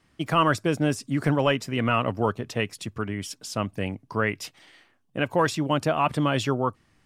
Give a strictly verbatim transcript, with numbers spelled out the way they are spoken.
e-commerce business, you can relate to the amount of work it takes to produce something great. And of course, you want to optimize your work